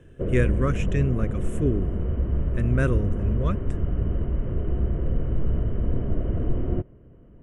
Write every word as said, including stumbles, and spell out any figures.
He had rushed in like a fool, and meddled in what?